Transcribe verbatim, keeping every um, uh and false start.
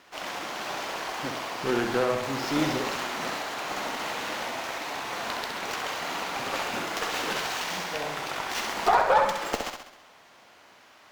Where'd it go? Who sees it?